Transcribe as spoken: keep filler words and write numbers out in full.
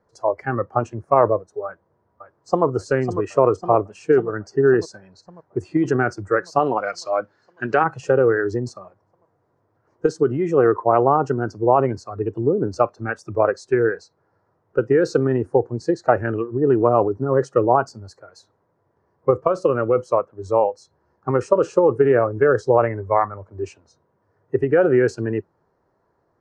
tell a camera punching far above its weight. Some of the scenes we shot as part of the shoot were interior scenes, with huge amounts of direct sunlight outside and darker shadow areas inside. This would usually require large amounts of lighting inside to get the lumens up to match the bright exteriors, but the Ursa Mini four point six K handled it really well with no extra lights in this case. We've posted on our website the results, and we've shot a short video in various lighting and environmental conditions. If you go to the Ursa Mini